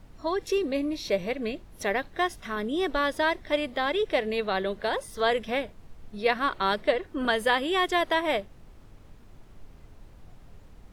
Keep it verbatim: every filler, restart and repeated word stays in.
हो Chi Minh शहर में सड़क का स्थानीय बाजार खरीदारी करने वालों का स्वर्ग है। यहाँ आकर मजा ही आ जाता है।